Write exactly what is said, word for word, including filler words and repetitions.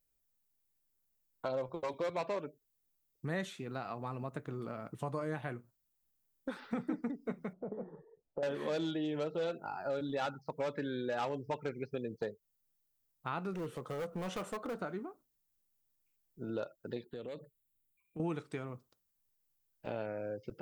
انا كنت كنت بعترض. ماشي، لا معلوماتك ال- الفضائية حلوة. طيب قول لي مثلا، قول لي عدد فقرات العمود الفقري في جسم الانسان. عدد الفقرات اتناشر فقرة تقريبا. لا، دي اختيارات. قول اختيارات. آه